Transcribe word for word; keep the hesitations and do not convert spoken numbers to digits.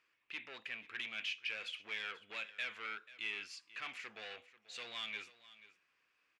people can pretty much just wear whatever is comfortable so long as